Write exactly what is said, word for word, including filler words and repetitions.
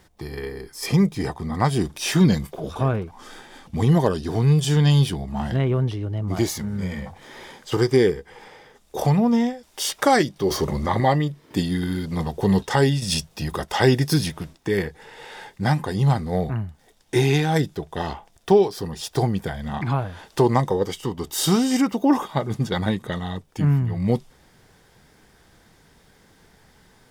でせんきゅうひゃくななじゅうきゅうねん公開、はい、もう今からよんじゅうねん以上前、ね、よんじゅうよねんまえですよね、うん、それでこのね機械とその生身っていうののこの対峙っていうか対立軸ってなんか今の エーアイ とかとその人みたいな、うんはい、となんか私ちょっと通じるところがあるんじゃないかなっていうふうに思って、